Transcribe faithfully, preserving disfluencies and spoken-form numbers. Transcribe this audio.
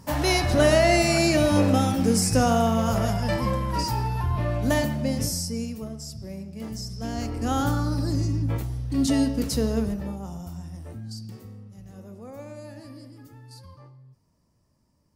Let me play among the stars. Let me see what spring is like on Jupiter and Mars.